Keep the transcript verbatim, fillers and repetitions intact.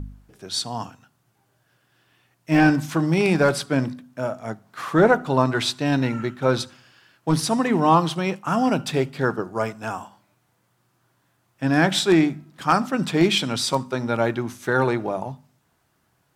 this on. And for me, that's been a, a critical understanding, because when somebody wrongs me, I want to take care of it right now. And actually, confrontation is something that I do fairly well.